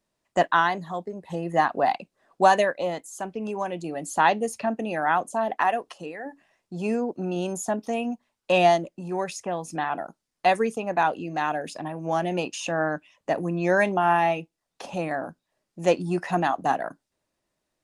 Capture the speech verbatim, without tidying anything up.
that I'm helping pave that way. Whether it's something you want to do inside this company or outside, I don't care. You mean something and your skills matter. Everything about you matters. And I want to make sure that when you're in my care, that you come out better.